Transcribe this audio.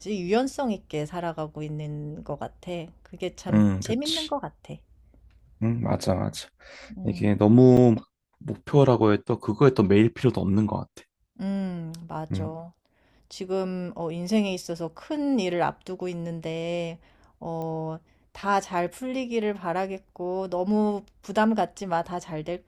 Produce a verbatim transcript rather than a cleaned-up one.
유연성 있게 살아가고 있는 것 같아. 그게 참 음, 재밌는 그치. 것 같아. 음, 맞아, 맞아. 음, 이게 너무 막 목표라고 해도 그거에 또 매일 필요도 없는 것 같아. 음, 음, 맞아. 지금 어, 인생에 있어서 큰 일을 앞두고 있는데 어, 다 잘 풀리기를 바라겠고 너무 부담 갖지 마. 다 잘 될